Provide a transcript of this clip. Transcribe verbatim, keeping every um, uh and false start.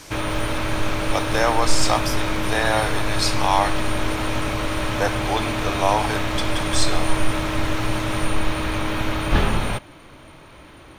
but there was something there in his heart that wouldn't allow him to do so.